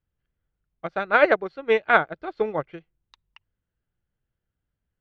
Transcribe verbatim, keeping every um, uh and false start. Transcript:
Ɔsannaa yɛ bosome a ɛtɔ so nwɔtwe.